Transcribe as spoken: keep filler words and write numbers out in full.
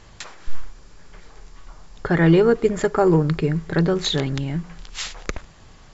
королева бензоколонки продолжение